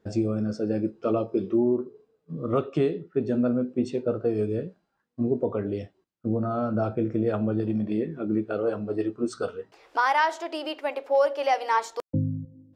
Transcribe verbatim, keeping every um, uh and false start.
फांसी हो न सजा की तालाब के दूर रख के फिर जंगल में पीछे करते हुए गए, उनको पकड़ लिए। गुनाह दाखिल के लिए अंबाझरी में दिए। अगली कार्रवाई अंबाझरी पुलिस कर रही है। महाराष्ट्र टीवी चौबीस के लिए अविनाश